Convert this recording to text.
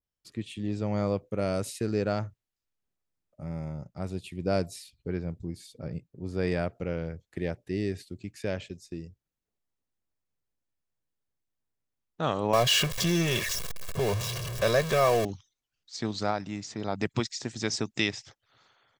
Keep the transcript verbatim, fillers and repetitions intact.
que utilizam ela para acelerar uh, as atividades, por exemplo, isso, usa I A para criar texto. O que que você acha disso aí? Não, eu acho que, pô, é legal você usar ali, sei lá, depois que você fizer seu texto.